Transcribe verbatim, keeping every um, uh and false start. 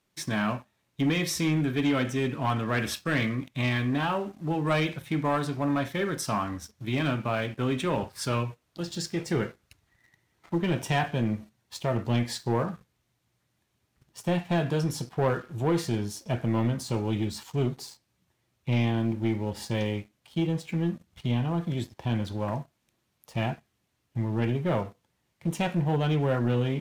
now, you may have seen the video I did on The Rite of Spring, and now we'll write a few bars of one of my favorite songs, Vienna by Billy Joel. So let's just get to it. We're going to tap and start a blank score. StackPad doesn't support voices at the moment, so we'll use flutes. And we will say keyed instrument, piano. I could use the pen as well. Tap, and we're ready to go. You can tap and hold anywhere really.